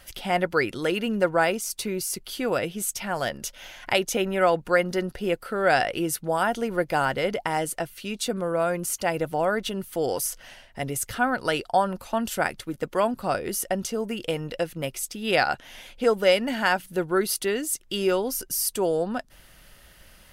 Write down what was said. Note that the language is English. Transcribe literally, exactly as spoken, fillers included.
Canterbury leading the race to secure his talent. eighteen-year-old Brendan Piakura is widely regarded as a future Maroon State of Origin force and is currently on contract with the Broncos until the end of next year. He'll then have the Roosters, Eels, Storm,